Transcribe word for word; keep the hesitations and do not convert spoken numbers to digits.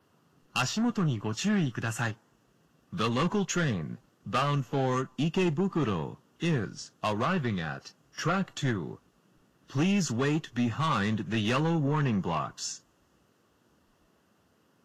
足元にご注意ください。The local train bound for Ikebukuro is arriving at track two. Please wait behind the yellow warning blocks.